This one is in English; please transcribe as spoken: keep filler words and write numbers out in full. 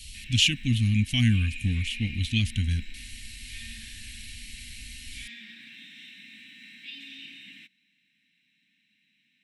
The ship was on fire, of course, what was left of it.